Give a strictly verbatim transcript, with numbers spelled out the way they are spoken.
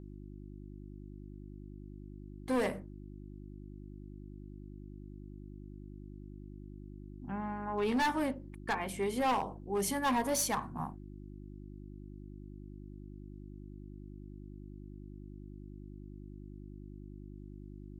对，嗯，我应该会改学校，我现在还在想呢。